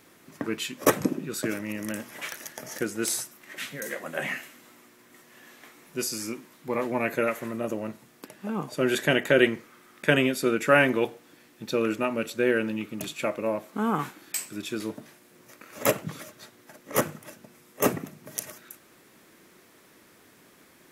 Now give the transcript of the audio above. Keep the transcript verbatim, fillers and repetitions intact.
which you'll see what I mean in a minute. Because this, here I got one down here. This is what I, one I cut out from another one. Oh. So I'm just kind of cutting, cutting it so the triangle until there's not much there, and then you can just chop it off oh. with a chisel.